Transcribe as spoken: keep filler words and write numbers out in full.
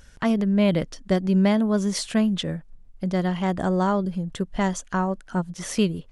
I admitted that the man was a stranger and that I had allowed him to pass out of the city.